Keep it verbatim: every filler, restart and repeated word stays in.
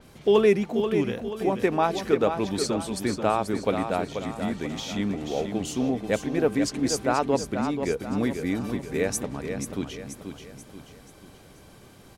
Olericultura, com a temática da produção sustentável, qualidade de vida e estímulo ao consumo, é a primeira vez que o Estado abriga um evento desta magnitude.